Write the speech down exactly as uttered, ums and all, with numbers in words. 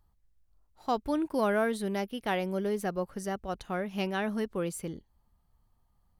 সপোন কোঁৱৰৰ জোনাকী কাৰেঙলৈ যাব খোজা পথৰ হেঙাৰ হৈ পৰিছিল